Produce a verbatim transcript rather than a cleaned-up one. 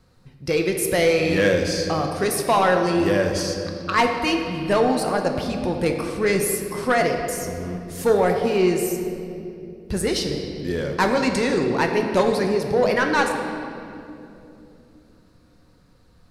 David Spade, yes. uh, Chris Farley. Yes. I think those are the people that Chris credits mm-hmm. for his positioning. Yeah. I really do. I think those are his boys. And I'm not...